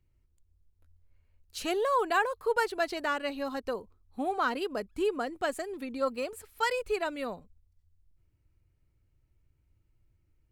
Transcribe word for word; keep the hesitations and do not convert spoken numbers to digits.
છેલ્લો ઉનાળો ખૂબ જ મજેદાર રહ્યો હતો. હું મારી બધી મનપસંદ વિડિયો ગેમ્સ ફરીથી રમ્યો.